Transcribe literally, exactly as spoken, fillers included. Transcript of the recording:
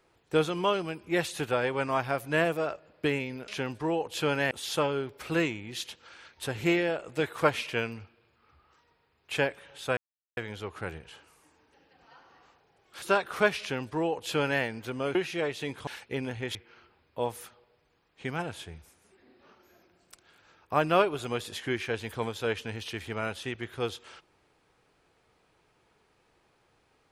There was a moment yesterday when I have never been brought to an end so pleased to hear the question, cheque, savings or credit. That question brought to an end the most excruciating in the history of humanity. I know it was the most excruciating conversation in the history of humanity because